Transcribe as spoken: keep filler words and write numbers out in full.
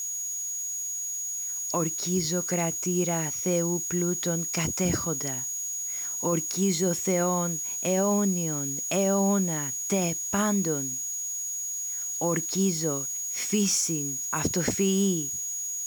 Ορκίζω κρατήρα Θεού πλούτων κατέχοντα, ορκίζω Θεών αιώνιον αιώνα τε πάντων, ορκίζω φύσιν αυτοφυή